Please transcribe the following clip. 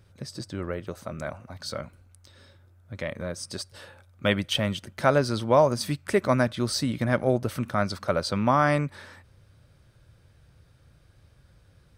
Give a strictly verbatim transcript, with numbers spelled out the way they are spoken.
let's just do a radial thumbnail like so. Okay, let's just maybe change the colors as well. If you click on that, you'll see you can have all different kinds of colors. So mine